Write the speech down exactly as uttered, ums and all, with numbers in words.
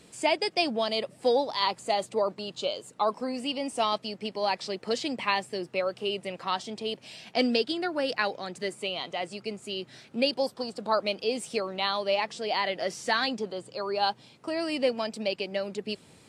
said that they wanted full access to our beaches. Our crews even saw a few people actually pushing past those barricades and caution tape and making their way out onto the sand. As you can see, Naples Police Department is here now. They actually added a sign to this area. Clearly, they want to make it known to people.